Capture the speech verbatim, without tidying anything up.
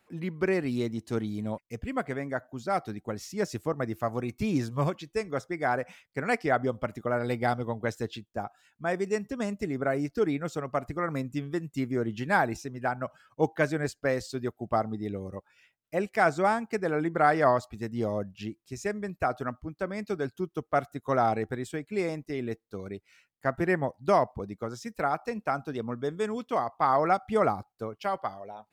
Librerie di Torino. E prima che venga accusato di qualsiasi forma di favoritismo, ci tengo a spiegare che non è che io abbia un particolare legame con queste città, ma evidentemente i librai di Torino sono particolarmente inventivi e originali, se mi danno occasione spesso di occuparmi di loro. È il caso anche della libraia ospite di oggi, che si è inventato un appuntamento del tutto particolare per i suoi clienti e i lettori. Capiremo dopo di cosa si tratta, intanto diamo il benvenuto a Paola Piolatto. Ciao Paola.